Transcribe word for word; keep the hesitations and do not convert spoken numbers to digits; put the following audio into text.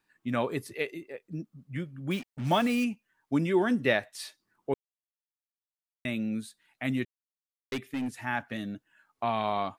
You know, it's it, it, you we money when you're in debt or things and you make things happen. Uh,